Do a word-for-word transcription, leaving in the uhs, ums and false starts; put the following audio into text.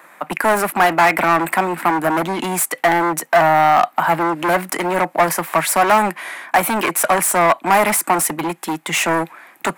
because of my background coming from the Middle East and uh, having lived in Europe also for so long, I think it's also my responsibility to show to